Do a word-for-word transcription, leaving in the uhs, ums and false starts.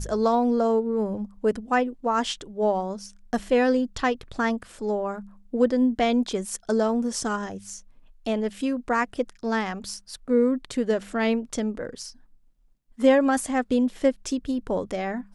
a long, low room with whitewashed walls, a fairly tight plank floor, wooden benches along the sides, and a few bracket lamps screwed to the frame timbers. There must have been fifty people there,